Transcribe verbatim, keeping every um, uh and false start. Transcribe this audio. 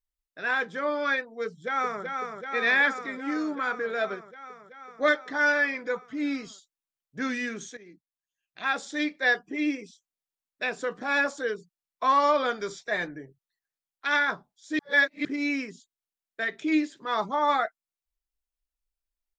And I join with John, John, John in asking John, you, my John, beloved, John, John, what kind of peace do you seek? I seek that peace that surpasses all understanding. I seek that peace that keeps my heart